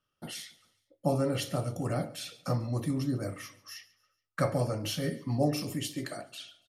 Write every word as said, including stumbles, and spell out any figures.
Poden estar decorats amb motius diversos, que poden ser molt sofisticats.